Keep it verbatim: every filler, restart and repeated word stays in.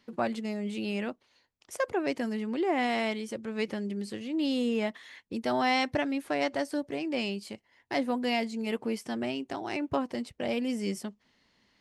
O Hipólito ganhou dinheiro se aproveitando de mulheres, se aproveitando de misoginia. Então, é, para mim foi até surpreendente. Mas vão ganhar dinheiro com isso também, então é importante para eles isso.